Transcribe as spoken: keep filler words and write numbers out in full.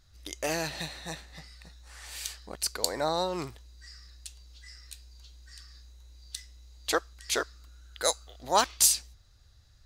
Yeah. What's going on? Chirp, chirp, go. What?